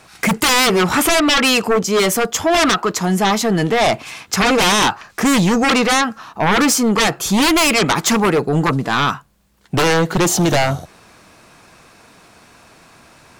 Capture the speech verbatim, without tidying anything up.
그때 그 화살머리 고지에서 총을 맞고 전사하셨는데 저희가 그 유골이랑 어르신과 디엔에이를 맞춰보려고 온 겁니다. 네, 그랬습니다.